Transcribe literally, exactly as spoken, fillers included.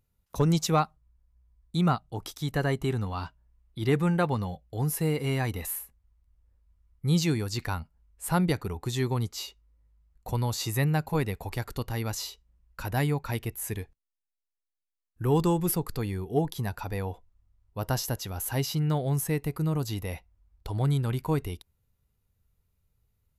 こんにちは。今お聞きいただいているのはイレブンラボの音声 エーアイ です。にじゅうよじかんさんびゃくろくじゅうごにち、この自然な声で顧客と対話し、課題を解決する。労働不足という大きな壁を私たちは最新の音声テクノロジーで共に乗り越えていき